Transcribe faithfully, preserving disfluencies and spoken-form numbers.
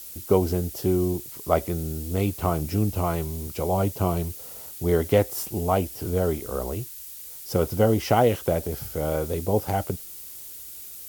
it goes into, like in May time, June time, July time, where it gets light very early. So it's very shaykh that if uh, they both happen